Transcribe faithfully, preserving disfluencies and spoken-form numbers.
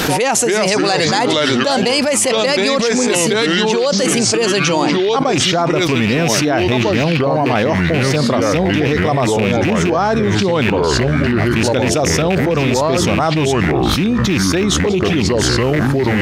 Diversas irregularidades, irregularidades também vai ser pego em outros municípios de outras empresas de ônibus. A Baixada Fluminense é a região com a maior concentração de reclamações de usuários de ônibus. Na fiscalização foram inspecionados vinte e seis coletivos.